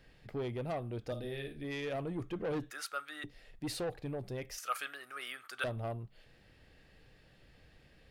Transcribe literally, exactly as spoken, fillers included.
på egen hand, utan det, det, han har gjort det bra hittills, men vi, vi saknar någonting extra. Firmino är ju inte den han